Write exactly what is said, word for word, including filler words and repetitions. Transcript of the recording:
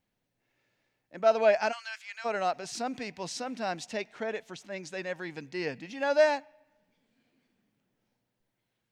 And by the way, I don't know if you know it or not, but some people sometimes take credit for things they never even did. Did you know that?